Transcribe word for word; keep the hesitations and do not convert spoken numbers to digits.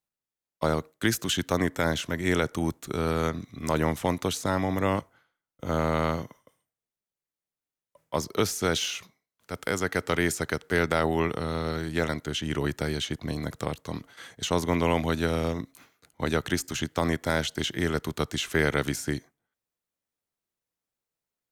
A krisztusi tanítás meg életút nagyon fontos számomra. Az összes, tehát ezeket a részeket például jelentős írói teljesítménynek tartom. És azt gondolom, hogy, hogy a krisztusi tanítást és életutat is félreviszi.